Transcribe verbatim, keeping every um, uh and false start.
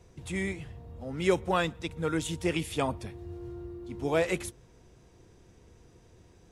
Les Tu ont mis au point une technologie terrifiante qui pourrait exp...